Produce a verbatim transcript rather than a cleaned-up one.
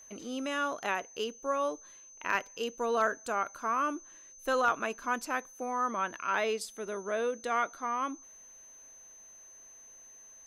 an email at april at april art dot com. Fill out my contact form on eyes for the road dot com.